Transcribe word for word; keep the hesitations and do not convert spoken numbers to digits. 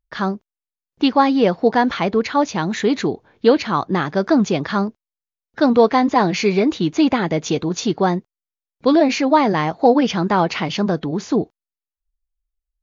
康。地瓜叶护肝排毒超强，水煮、油炒哪个更健康？更多肝脏是人体最大的解毒器官，不论是外来或胃肠道产生的毒素，